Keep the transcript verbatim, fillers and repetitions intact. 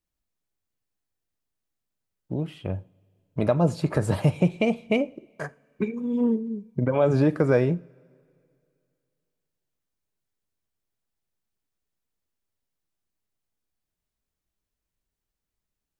Puxa, me dá umas dicas aí. Me dá umas dicas aí.